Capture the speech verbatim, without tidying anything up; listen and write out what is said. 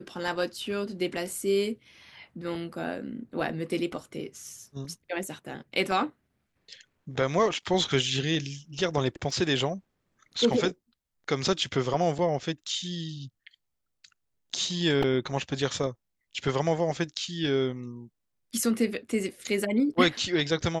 prendre la voiture, te déplacer. Donc, euh, ouais, me téléporter, c'est Mm. sûr et certain. Et toi? Ben moi, je pense que je dirais li- lire dans les pensées des gens. Parce qu'en Ok. fait, comme ça, tu peux vraiment voir en fait qui, qui, euh, comment je peux dire ça? Tu peux vraiment voir en fait qui, euh, Qui sont tes, tes vrais amis? ouais, qui, ouais, exactement.